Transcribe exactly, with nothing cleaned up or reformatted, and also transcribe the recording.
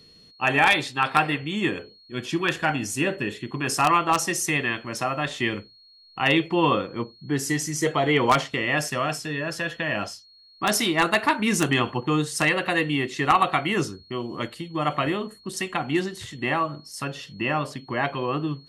Aliás, na academia, eu tinha umas camisetas que começaram a dar C C, né? Começaram a dar cheiro. Aí, pô, eu pensei assim, separei, eu acho que é essa, eu acho, essa, eu acho que é essa. Mas assim, era da camisa mesmo, porque eu saía da academia, tirava a camisa, eu aqui em Guarapari eu fico sem camisa, de chinelo, só de chinelo, sem cueca, eu ando